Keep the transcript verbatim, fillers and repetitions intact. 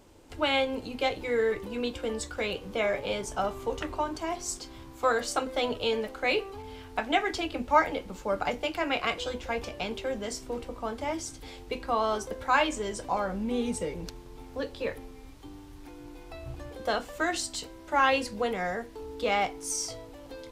When you get your Yumi Twins crate, there is a photo contest for something in the crate. I've never taken part in it before, but I think I might actually try to enter this photo contest because the prizes are amazing. Look here. The first prize winner gets